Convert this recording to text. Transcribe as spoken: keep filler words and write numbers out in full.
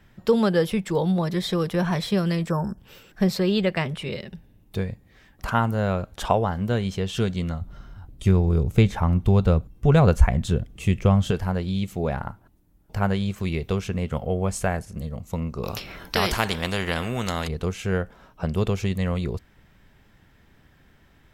多么的去琢磨，就是我觉得还是有那种很随意的感觉。对，它的潮玩的一些设计呢，就有非常多的布料的材质去装饰它的衣服呀，它的衣服也都是那种 oversize 那种风格，然后它里面的人物呢也都是很多都是那种有